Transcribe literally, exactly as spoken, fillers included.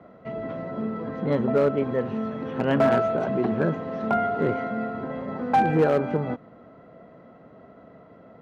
مقداری در حرم است ابوالفضل زیارت